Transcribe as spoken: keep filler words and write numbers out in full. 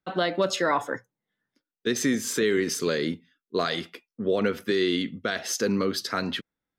Like, what's your offer? This is seriously like one of the best and most tangible